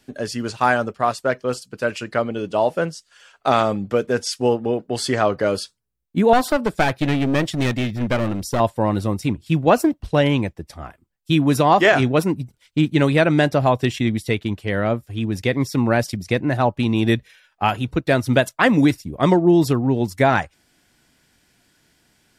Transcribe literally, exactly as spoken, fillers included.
as he was high on the prospect list to potentially come into the Dolphins. Um, but that's we'll, we'll we'll see how it goes. You also have the fact, you know, you mentioned the idea he didn't bet on himself or on his own team. He wasn't playing at the time. He was off. Yeah. He wasn't, he, you know, he had a mental health issue he was taking care of. He was getting some rest. He was getting the help he needed. Uh, he put down some bets. I'm with you. I'm a rules are rules guy.